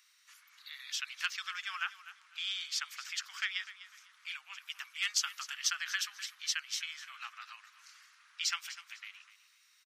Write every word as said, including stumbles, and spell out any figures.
eh, San Ignacio de Loyola y San Francisco Javier, y luego y también Santa Teresa de Jesús y San Isidro Labrador y San Felipe Neri.